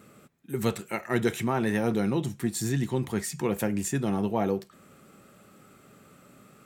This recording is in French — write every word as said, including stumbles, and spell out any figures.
votre, un document à l'intérieur d'un autre, vous pouvez utiliser l'icône proxy pour le faire glisser d'un endroit à l'autre.